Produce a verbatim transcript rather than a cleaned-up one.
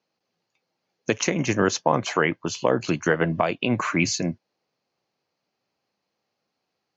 The change in response rate was largely driven by increase in